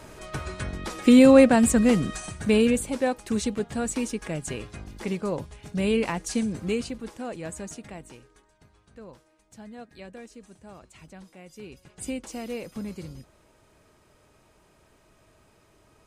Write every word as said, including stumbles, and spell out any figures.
브이오에이 방송은 매일 새벽 두 시부터 세 시까지, 그리고 매일 아침 네 시부터 여섯 시까지, 또 저녁 여덟 시부터 자정까지 세 차례 보내드립니다.